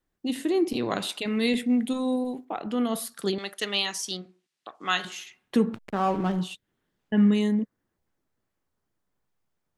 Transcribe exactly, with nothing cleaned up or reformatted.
Diferente, e eu acho que é mesmo do, pá, do nosso clima, que também é assim, pá, mais tropical, mais ameno.